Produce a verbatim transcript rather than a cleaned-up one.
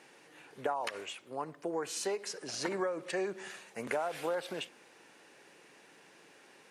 dollars. one four six zero two. And God bless Mister